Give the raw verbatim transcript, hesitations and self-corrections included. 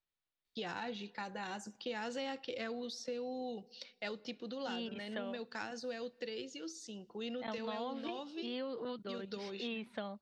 que age cada asa, porque asa é, aque- é o seu, é o tipo do lado, né? No Isso. meu caso é o três e o cinco e no É o teu é o nove nove e o, o e o dois. dois, né? Isso.